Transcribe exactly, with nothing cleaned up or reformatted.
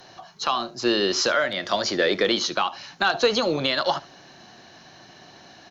创是十二年同期的一个历史高。那最近五年哇。